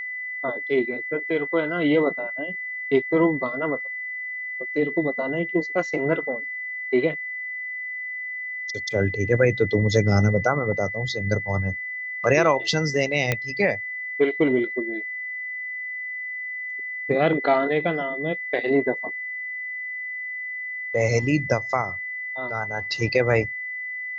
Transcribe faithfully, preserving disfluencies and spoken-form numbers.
हाँ ठीक है, फिर तेरे को है ना ये बताना है। एक तो वो गाना बता, और तेरे को बताना है कि उसका सिंगर कौन है। ठीक है। तो चल ठीक है भाई, तो तू मुझे गाना बता, मैं बताता हूँ सिंगर कौन है। और यार ठीक है। ऑप्शंस देने हैं, ठीक है। बिल्कुल बिल्कुल बिल्कुल। तो यार गाने का नाम है पहली दफा। पहली दफा हाँ। गाना, ठीक है भाई।